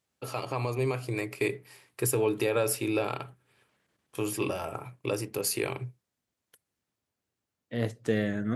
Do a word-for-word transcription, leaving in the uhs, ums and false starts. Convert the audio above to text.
Ja- jamás me imaginé que, que se volteara así la, pues la, la situación. Este,